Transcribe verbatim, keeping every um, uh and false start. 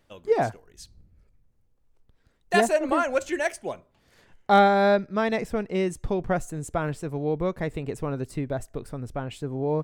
tell great yeah. stories. That's yeah, the end okay. of mine. What's your next one? Um, my next one is Paul Preston's Spanish Civil War book. I think it's one of the two best books on the Spanish Civil War.